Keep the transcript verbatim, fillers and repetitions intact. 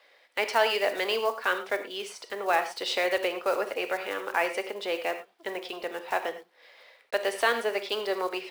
I tell you that many will come from east and west to share the banquet with Abraham, Isaac, and Jacob in the kingdom of heaven. But the sons of the kingdom will be